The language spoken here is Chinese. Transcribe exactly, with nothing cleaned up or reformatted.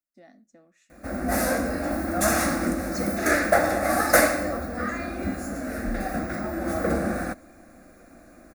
卷就是。